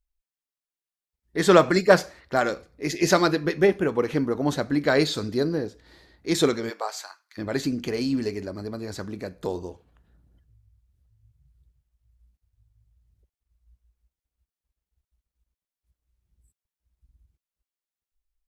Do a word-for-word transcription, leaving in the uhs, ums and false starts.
Eso lo aplicas, claro, es- esa mate- ve- ¿ves? Pero por ejemplo, ¿cómo se aplica eso, entiendes? Eso es lo que me pasa. Que me parece increíble que la matemática se aplica a todo.